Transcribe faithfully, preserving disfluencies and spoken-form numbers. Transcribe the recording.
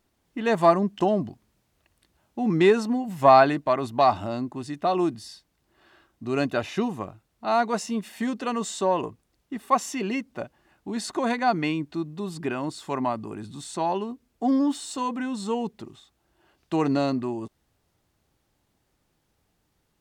e levar um tombo. O mesmo vale para os barrancos e taludes. Durante a chuva, a água se infiltra no solo e facilita o escorregamento dos grãos formadores do solo uns sobre os outros, tornando-os